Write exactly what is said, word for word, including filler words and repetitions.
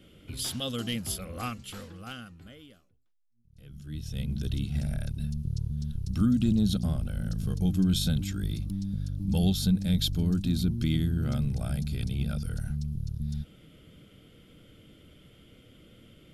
smothered in cilantro lime mayo. Everything that he had, brewed in his honor for over a century, Molson Export is a beer unlike any other.